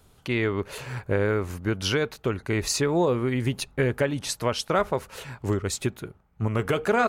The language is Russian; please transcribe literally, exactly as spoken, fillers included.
в бюджет только и всего. Ведь количество штрафов вырастет многократно.